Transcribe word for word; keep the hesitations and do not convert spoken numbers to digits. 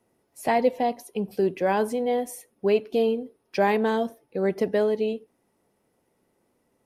Side effects include drowsiness, weight gain, dry mouth, irritability.